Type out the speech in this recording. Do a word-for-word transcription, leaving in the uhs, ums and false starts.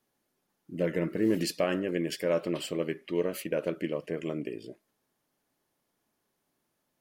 Dal Gran Premio di Spagna venne schierata una sola vettura affidata al pilota irlandese.